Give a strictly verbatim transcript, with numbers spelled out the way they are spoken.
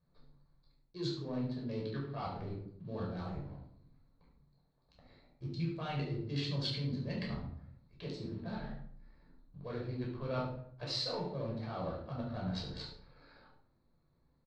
is going to make your property more valuable. If you find additional streams of income, it gets even better. What if you could put up a cell phone tower on the premises?